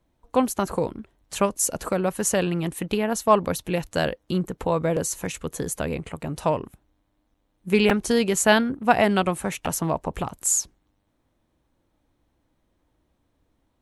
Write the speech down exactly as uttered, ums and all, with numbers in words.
Stockholms nation, trots att själva försäljningen för deras valborgsbiljetter inte påbörjades först på tisdagen klockan tolv. William Tygesen var en av de första som var på plats.